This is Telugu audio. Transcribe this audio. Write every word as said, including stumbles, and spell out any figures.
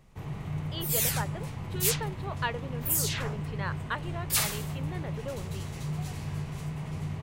ఈ జలపాతం చుయికంచో అడవి నుండి ఉద్భవించిన అహిరాట్ అనే చిన్న నదిలో ఉంది.